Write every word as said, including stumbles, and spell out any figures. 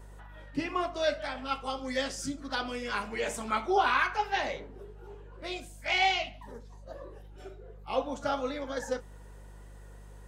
Quem mandou ele terminar com a mulher às cinco da manhã? As mulheres são magoadas, velho. Bem feito. Aí o Gustavo Lima vai ser...